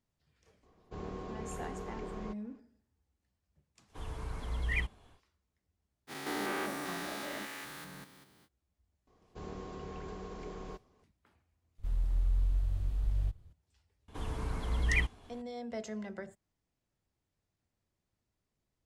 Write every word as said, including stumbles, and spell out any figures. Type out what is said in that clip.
Nice size bathroom. And then bedroom number three.